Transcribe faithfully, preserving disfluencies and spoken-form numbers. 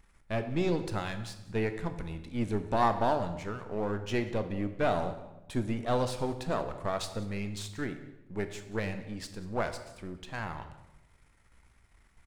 At meal times, they accompanied either Bob Ollinger or J W Bell to the Ellis Hotel across the main street, which ran east and west through town.